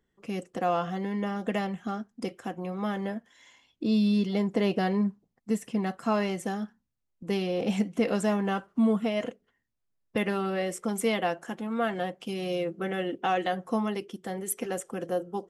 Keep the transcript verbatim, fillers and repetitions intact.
que trabaja en una granja de carne humana y le entregan, dizque una cabeza de, de, o sea, una mujer, pero es considerada carne humana, que, bueno, el- hablan cómo le quitan, dizque las cuerdas